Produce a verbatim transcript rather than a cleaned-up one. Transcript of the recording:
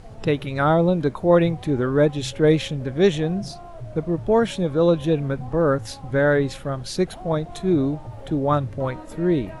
Taking Ireland according to the registration divisions, the proportion of illegitimate births varies from six point two to one point three.